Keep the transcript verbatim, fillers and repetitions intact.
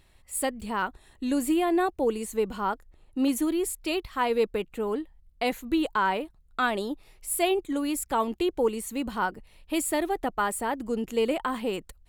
सध्या Louisiana police विभाग, Missouri state highway petrol, FBI आणि सेंट लुईस काउंटी पोलीस विभाग हे सर्व तपासात गुंतलेले आहेत.